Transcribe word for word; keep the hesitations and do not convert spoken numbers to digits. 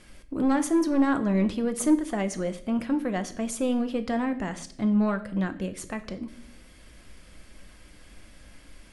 When lessons were not learned, he would sympathize with and comfort us by saying we had done our best and more could not be expected.